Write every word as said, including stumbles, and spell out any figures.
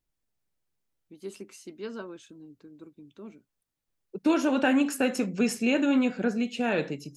Ведь если к себе завышенные, то и к другим тоже. Тоже вот они, кстати, в исследованиях различают эти